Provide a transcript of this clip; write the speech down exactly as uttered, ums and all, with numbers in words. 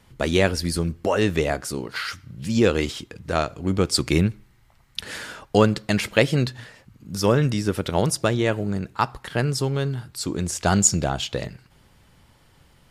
Barriere ist wie so ein Bollwerk, so schwierig da rüber zu gehen. Und entsprechend sollen diese Vertrauensbarrierungen Abgrenzungen zu Instanzen darstellen.